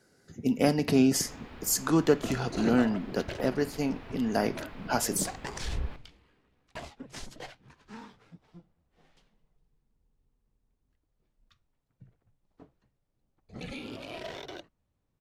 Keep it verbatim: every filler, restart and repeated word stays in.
In any case, it's good that you have learned that everything in life has its